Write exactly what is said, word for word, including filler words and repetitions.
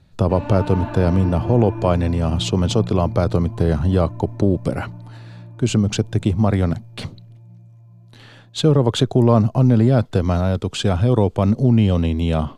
Tava päätoimittaja Minna Holopainen ja Suomen Sotilaan päätoimittaja Jaakko Puuperä. Kysymykset teki Marjo Näkki. Seuraavaksi kuullaan Anneli Jäätteenmäen ajatuksia Euroopan unionin ja